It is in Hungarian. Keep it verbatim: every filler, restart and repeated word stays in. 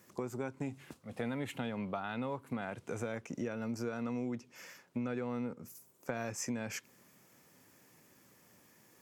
kozgatni, amit én nem is nagyon bánok, mert ezek jellemzően amúgy nagyon felszínes